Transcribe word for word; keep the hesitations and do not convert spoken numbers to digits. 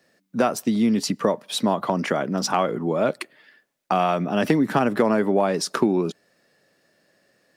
that's the Unity prop smart contract, and that's how it would work. Um, and I think we've kind of gone over why it's cool.